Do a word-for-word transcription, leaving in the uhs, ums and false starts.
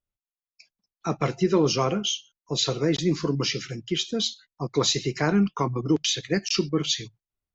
A partir d'aleshores, els serveis d'informació franquistes el classificaren com a grup secret subversiu.